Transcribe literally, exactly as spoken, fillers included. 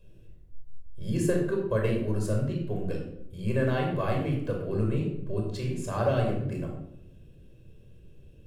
ஈசற்குப் படை ஒரு சந்திப் பொங்கல் ஈனனாய் வாய்வைத்த போலுமே போச்சே சாராயந் தினம்.